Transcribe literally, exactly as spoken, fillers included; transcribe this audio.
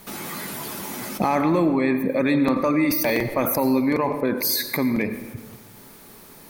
Arlywydd yr Unol Daleithiau Bartholomew Roberts, Cymru.